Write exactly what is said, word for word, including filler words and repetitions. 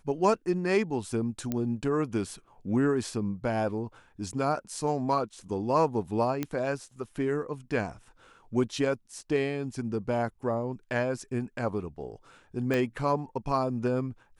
But what enables him to endure this wearisome battle is not so much the love of life as the fear of death, which yet stands in the background as inevitable, and may come upon them